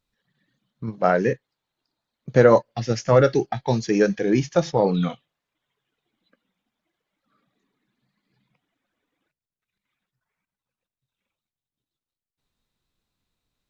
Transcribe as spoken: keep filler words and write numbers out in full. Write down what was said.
Vale. Pero, o sea, hasta ahora tú has conseguido entrevistas o aún no.